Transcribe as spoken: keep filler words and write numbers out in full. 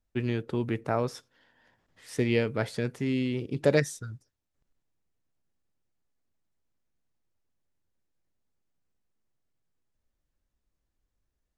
no YouTube e tal. Seria bastante interessante.